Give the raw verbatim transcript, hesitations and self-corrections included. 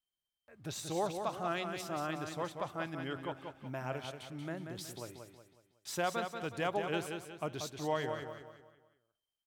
The source behind the sign, the source behind the miracle matters tremendously. Seventh, the devil is a destroyer.